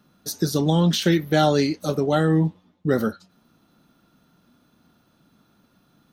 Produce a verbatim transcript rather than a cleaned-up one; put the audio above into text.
This is the long straight valley of the Wairau River.